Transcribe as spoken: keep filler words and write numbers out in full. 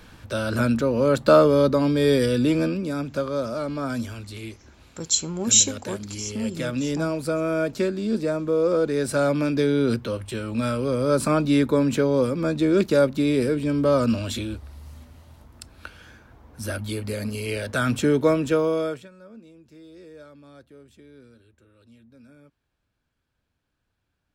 Почему щекотки смеются?